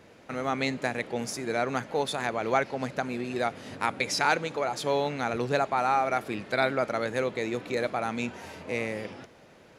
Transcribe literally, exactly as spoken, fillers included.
nuevamente a reconsiderar unas cosas, a evaluar cómo está mi vida, a pesar mi corazón a la luz de la palabra, a filtrarlo a través de lo que Dios quiere para mí. Eh,